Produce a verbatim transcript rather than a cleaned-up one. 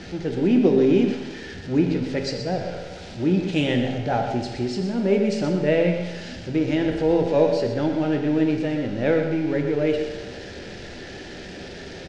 Because we believe we can fix it better. We can adopt these pieces. Now maybe someday there'll be a handful of folks that don't want to do anything and there will be regulation.